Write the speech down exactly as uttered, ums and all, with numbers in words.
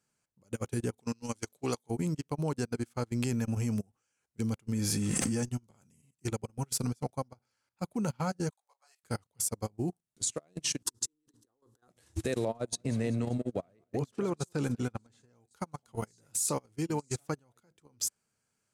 baada ya wateja kununua vyakula kwa wingi pamoja na vifaa vingine muhimu vya matumizi ya nyumbani. Ila Bwana Morrison amesema kwamba hakuna haja ya kubabaika kwa sababu Australians should continue to go about their lives in their normal way. Waustralia wanastahili endelea na maisha yao kama kawaida, sawa vile wangefanya wakati wa msimu.